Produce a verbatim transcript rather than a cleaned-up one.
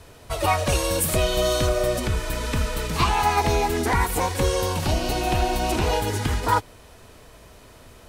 can be seen at Improcity.